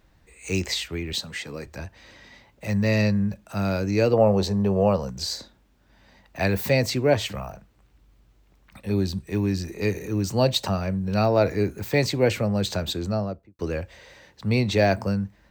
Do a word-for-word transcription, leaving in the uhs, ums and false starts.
eighth Street or some shit like that. And then uh, the other one was in New Orleans at a fancy restaurant. It was it was it, it was lunchtime. Not a lot. Of, a fancy restaurant lunchtime, so there's not a lot of people there. It's me and Jacqueline,